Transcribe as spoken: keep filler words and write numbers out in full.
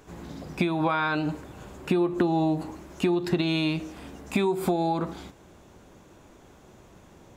Q one, Q two, Q three, Q four,